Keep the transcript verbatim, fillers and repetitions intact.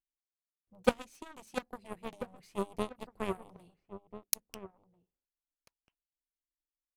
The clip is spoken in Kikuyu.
Njahi ciarĩ cia kũhiũhĩria mũciĩ irĩ ikuũ-inĩ.